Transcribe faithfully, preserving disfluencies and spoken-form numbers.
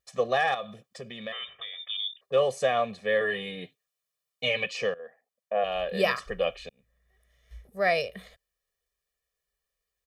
to the lab to be made still sounds very amateur uh, in yeah. its production. Right.